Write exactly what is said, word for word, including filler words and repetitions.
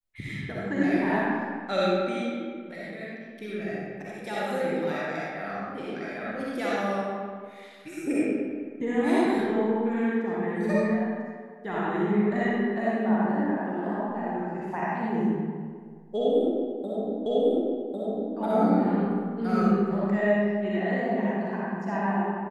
Đọc tin hả? Ừ, cái bạn đó kêu là phải cho số điện thoại bạn đó thì bạn đó mới cho. Chết luôn, ê, trò này vui á. Trò này vui. Ê, ê, mà nếu mà từ đó không làm được thì phạt cái gì? Uống, uống, uống, uống, Uống uống. hả? Ừ, Ừ. ok. Thì để em làm cái thằng con trai.